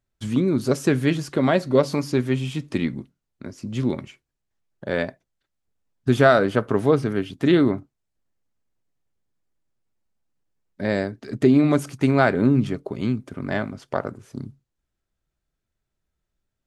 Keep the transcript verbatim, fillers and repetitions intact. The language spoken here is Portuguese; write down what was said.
vinhos, as cervejas que eu mais gosto são cervejas de trigo, né, assim, de longe. É. Você já, já provou a cerveja de trigo? É, t- tem umas que tem laranja, coentro, né? Umas paradas assim.